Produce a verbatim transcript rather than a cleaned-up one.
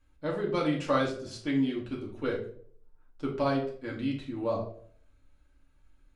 Everybody tries to sting you to the quick, to bite and eat you up.